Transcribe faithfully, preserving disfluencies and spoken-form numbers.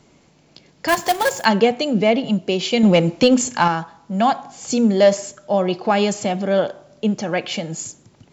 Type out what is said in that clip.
Customers are getting very impatient when things are not seamless or require several interactions.